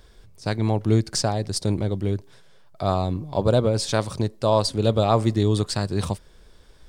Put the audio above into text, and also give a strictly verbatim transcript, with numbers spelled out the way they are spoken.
sage ich mal blöd gesagt, das klingt mega blöd. Ähm, aber eben, es ist einfach nicht das, weil eben auch wie Deo so gesagt hat, ich habe